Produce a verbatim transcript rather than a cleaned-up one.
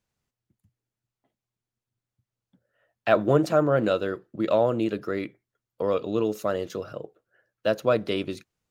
At one time or another, we all need a great or a little financial help. That's why Dave is